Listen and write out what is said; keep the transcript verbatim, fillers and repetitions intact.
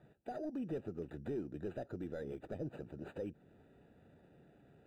That will be difficult to do because that could be very expensive for the state.